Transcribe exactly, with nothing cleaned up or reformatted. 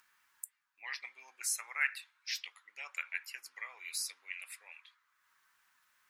Можно было бы соврать, что когда-то отец брал ее с собой на фронт.